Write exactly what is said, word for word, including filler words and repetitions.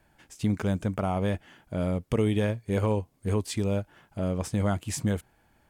s tím klientem právě projde jeho, jeho cíle, vlastně jeho nějaký směr.